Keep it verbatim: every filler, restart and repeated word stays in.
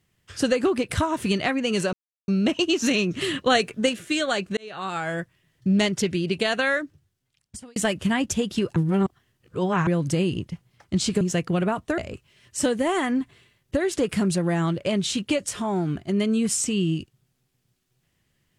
So they go get coffee and everything is amazing. Like, they feel like they are meant to be together. So he's like, can I take you a real, a real date? And she goes, he's like, what about Thursday? So then Thursday comes around and she gets home and then you see